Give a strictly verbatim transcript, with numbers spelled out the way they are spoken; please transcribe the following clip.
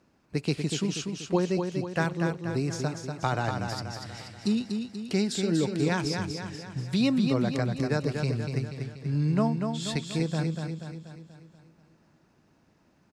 de que Jesús puede quitarlo de esa parálisis. Y que eso es lo que hace, viendo la cantidad de gente, no se quedan